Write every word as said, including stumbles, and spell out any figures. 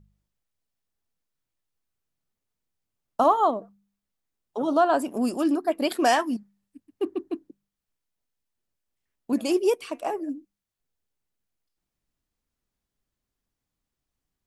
اه والله العظيم، ويقول نكت رخمه قوي، وتلاقيه بيضحك قوي.